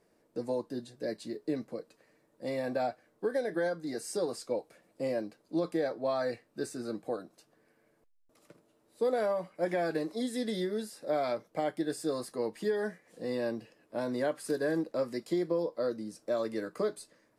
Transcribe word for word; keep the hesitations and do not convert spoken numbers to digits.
the voltage that you input. And uh, we're going to grab the oscilloscope and look at why this is important. So now I got an easy to use uh, pocket oscilloscope here, and on the opposite end of the cable are these alligator clips.